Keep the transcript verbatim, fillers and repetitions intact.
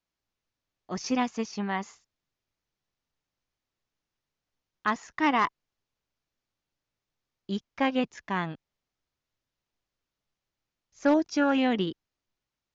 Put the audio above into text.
お知らせします。明日からいっかげつかん、早朝より